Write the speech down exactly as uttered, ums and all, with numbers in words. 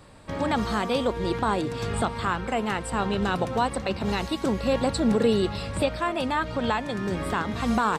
ผู้นำพาได้หลบหนีไปสอบถามรายงานชาวเมียนมาบอกว่าจะไปทำงานที่กรุงเทพและชลบุรีเสียค่าในหน้าคนละ หนึ่งหมื่นสามพัน บาท